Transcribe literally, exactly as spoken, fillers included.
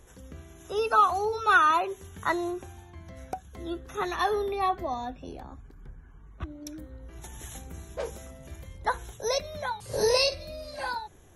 These are all mine, and you can only have one here. Mm. No, Linda! Linda!